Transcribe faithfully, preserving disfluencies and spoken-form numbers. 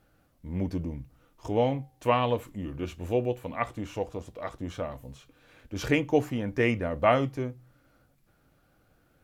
moeten doen. Gewoon twaalf uur. Dus bijvoorbeeld van acht uur 's ochtends tot acht uur 's avonds. Dus geen koffie en thee daarbuiten.